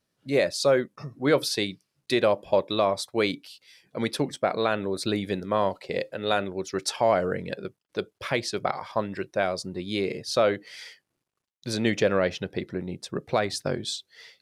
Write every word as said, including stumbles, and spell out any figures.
Yeah, so we obviously did our pod last week and we talked about landlords leaving the market and landlords retiring at the, the pace of about one hundred thousand a year. So there's a new generation of people who need to replace those